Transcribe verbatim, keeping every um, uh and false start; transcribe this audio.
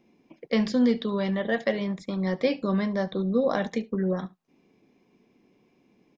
Entzun dituen erreferentziengatik gomendatu du artikulua.